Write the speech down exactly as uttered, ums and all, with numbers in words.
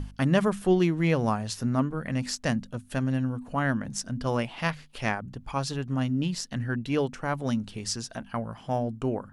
I never fully realized the number and extent of feminine requirements until a hack cab deposited my niece and her deal traveling cases at our hall door.